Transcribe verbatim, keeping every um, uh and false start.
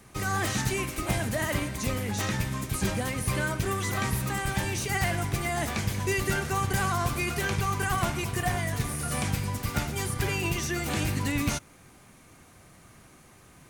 Ścichnie w dali gdzieś, cygańska wróżba spełni się lub nie. I tylko drogi, tylko drogi kres nie zbliży nigdy.